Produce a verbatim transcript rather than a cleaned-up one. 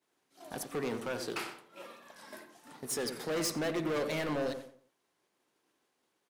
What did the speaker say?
That's pretty impressive. It says place Mega Grow animal